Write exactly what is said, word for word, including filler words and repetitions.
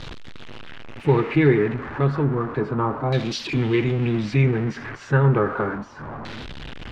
For a period, Russell worked as an archivist in Radio New Zealand's Sound Archives.